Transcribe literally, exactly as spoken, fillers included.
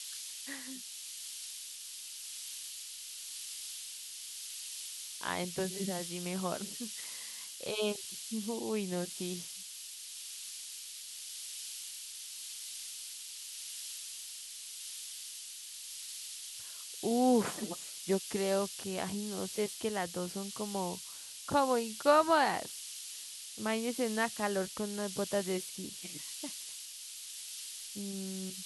Ah, entonces así mejor. Eh, uy, no, sí. Uf, yo creo que, ay, no sé, es que las dos son como, como incómodas. Imagínense una calor con unas botas de esquí. Mm,